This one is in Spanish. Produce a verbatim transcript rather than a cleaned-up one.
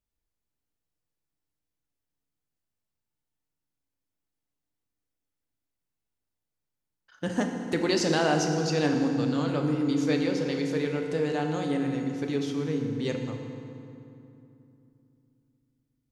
De curioso nada, así funciona el mundo, ¿no? Los hemisferios, el hemisferio norte verano y en el hemisferio sur invierno.